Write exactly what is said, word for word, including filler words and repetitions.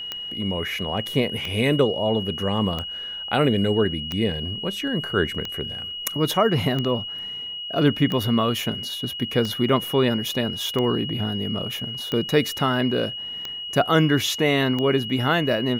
emotional. I can't handle all of the drama. I don't even know where to begin. What's your encouragement for them? Well, it's hard to handle other people's emotions just because we don't fully understand the story behind the emotions. So it takes time to to understand what is behind that. And